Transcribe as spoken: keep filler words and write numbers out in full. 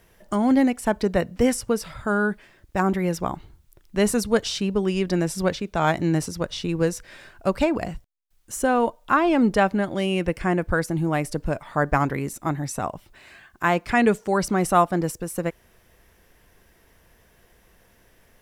owned and accepted that this was her boundary as well. This is what she believed, and this is what she thought, and this is what she was okay with. So I am definitely the kind of person who likes to put hard boundaries on herself. I kind of force myself into specific